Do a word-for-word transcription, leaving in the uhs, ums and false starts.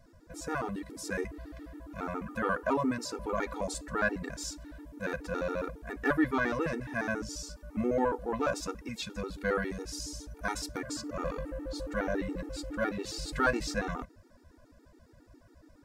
sound, you can say um, there are elements of what I call stratiness, that uh, and every violin has more or less of each of those various aspects of strati, strati, strati sound.